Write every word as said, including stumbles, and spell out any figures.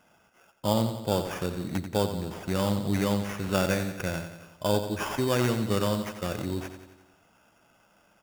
On podszedł i podniósł ją, ująwszy za rękę, a opuściła ją gorączka i ust...